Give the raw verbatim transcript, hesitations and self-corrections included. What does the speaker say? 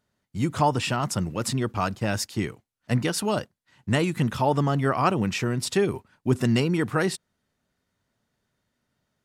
You call the shots on what's in your podcast queue. And guess what? Now you can call them on your auto insurance too with the Name Your Price.